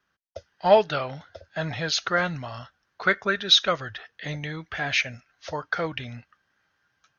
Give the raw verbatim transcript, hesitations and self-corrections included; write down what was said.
Aldo and his grandma quickly discovered a new passion for coding.